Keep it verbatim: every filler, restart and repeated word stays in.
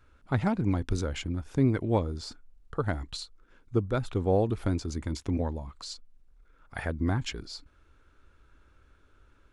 I had in my possession a thing that was, perhaps, the best of all defenses against the Morlocks. I had matches.